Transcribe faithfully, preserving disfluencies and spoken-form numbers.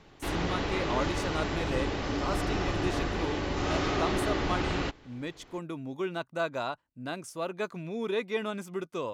ಸಿನ್ಮಾಕ್ಕೆ audition ಆದ್ಮೇಲೆ casting ನಿರ್ದೇಶಕ್ರು ನಂಗ್ thumbs up ಮಾಡಿ ಮೆಚ್ಕೊಂಡು ಮುಗುಳ್ನಕ್ದಾಗ ನಂಗ್ ಸ್ವರ್ಗಕ್ ಮೂರೇ ಗೇಣು ಅನ್ಸ್ಬಿಡ್ತು.